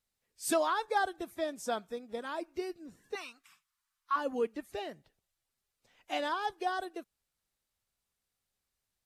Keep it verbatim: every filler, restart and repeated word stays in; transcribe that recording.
So I've got to defend something that I didn't think I would defend. And I've got to defend